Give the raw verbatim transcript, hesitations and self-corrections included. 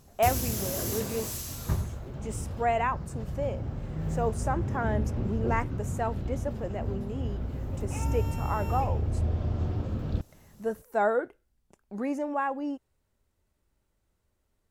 everywhere. We're just, just spread out too thin. So sometimes we lack the self-discipline that we need to stick to our goals. The third reason why we